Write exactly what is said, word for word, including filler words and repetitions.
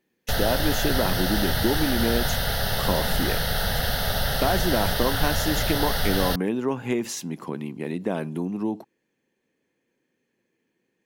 در بشه و حدود دو میلیمتر کافیه. بعضی وقتا هستش که ما انامل رو حفظ میکنیم، یعنی دندون رو